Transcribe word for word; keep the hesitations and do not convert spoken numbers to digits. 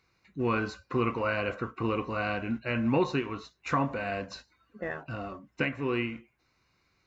was political ad after political ad, and, and mostly it was Trump ads. Yeah. Uh, thankfully,